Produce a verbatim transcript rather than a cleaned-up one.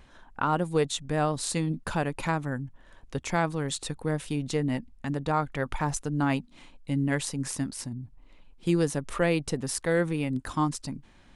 out of which Bel soon cut a cavern. The travelers took refuge in it, and the doctor passed the night in nursing Simpson. He was a prey to the scurvy and constant